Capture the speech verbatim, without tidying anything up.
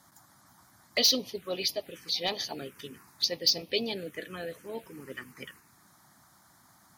Es un futbolista profesional jamaiquino, se desempeña en el terreno de juego como delantero.